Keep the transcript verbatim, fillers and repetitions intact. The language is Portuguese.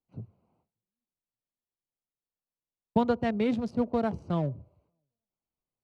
Quando até mesmo seu coração